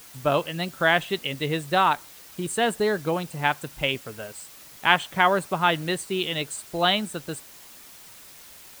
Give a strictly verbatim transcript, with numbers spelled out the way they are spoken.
boat and then crashed it into his dock. He says they are going to have to pay for this. Ash cowers behind Misty and explains that this